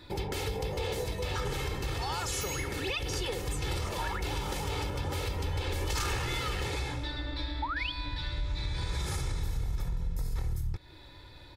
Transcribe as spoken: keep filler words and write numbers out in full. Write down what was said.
Awesome! Nick shoots!